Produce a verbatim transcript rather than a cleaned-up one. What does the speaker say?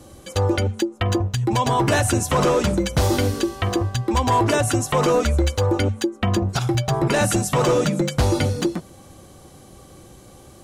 More more blessings follow you. More more blessings follow you. Blessings follow you.